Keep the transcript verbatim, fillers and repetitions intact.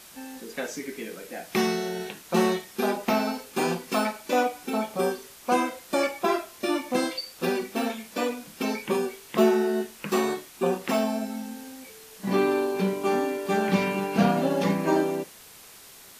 So it's kind of syncopated like that.